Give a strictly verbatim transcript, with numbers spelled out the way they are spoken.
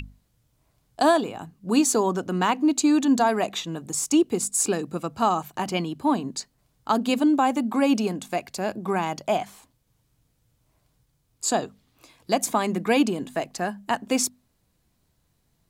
Earlier, we saw that the magnitude and direction of the steepest slope of a path at any point are given by the gradient vector grad f. So, let's find the gradient vector at this.